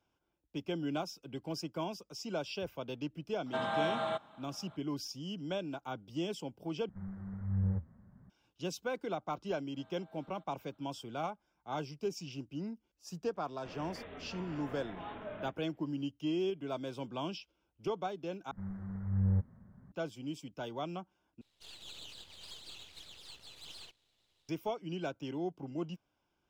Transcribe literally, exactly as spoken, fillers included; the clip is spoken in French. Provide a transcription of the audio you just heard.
Pékin menace de conséquences si la chef des députés américains, Nancy Pelosi, mène à bien son projet. J'espère que la partie américaine comprend parfaitement cela, a ajouté Xi Jinping, cité par l'agence Chine Nouvelle. D'après un communiqué de la Maison-Blanche, Joe Biden a les États-Unis sur Taïwan. Les efforts unilatéraux pour modifier